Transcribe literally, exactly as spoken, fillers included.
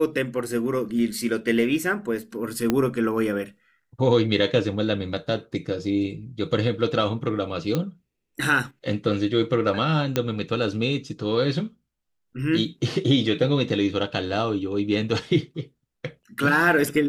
o ten por seguro, y si lo televisan, pues por seguro que lo voy a ver. Uy, mira que hacemos la misma táctica. Sí, yo, por ejemplo, trabajo en programación, Ajá. entonces yo voy programando, me meto a las meets y todo eso, Ujú. y, y yo tengo mi televisor acá al lado y yo voy viendo ahí. Claro, es que